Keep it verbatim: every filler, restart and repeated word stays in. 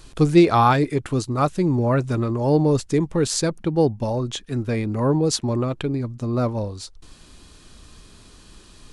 To the eye, it was nothing more than an almost imperceptible bulge in the enormous monotony of the levels.